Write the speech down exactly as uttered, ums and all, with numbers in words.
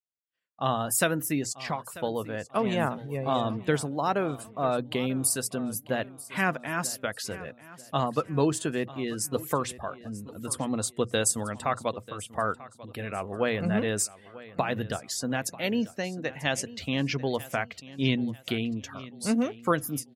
Uh, Seventh Sea is chock uh, full of it. Oh yeah, yeah, yeah. Um, there's a lot of uh, game systems that have aspects of it, uh, but most of it is the first part, and that's why I'm going to split this, and we're going to talk about the first part, and get it out of the way, and mm-hmm. that is buy the dice, and that's anything that has a tangible effect in game terms. Mm-hmm. For instance,